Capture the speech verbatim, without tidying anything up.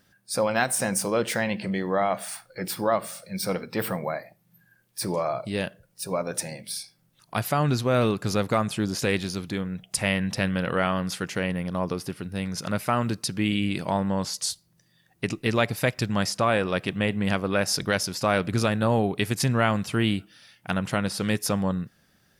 So in that sense, although training can be rough, it's rough in sort of a different way to uh yeah. to other teams. I found as well, because I've gone through the stages of doing ten, ten minute rounds for training and all those different things, and I found it to be almost, it it like affected my style. Like it made me have a less aggressive style, because I know if it's in round three and I'm trying to submit someone,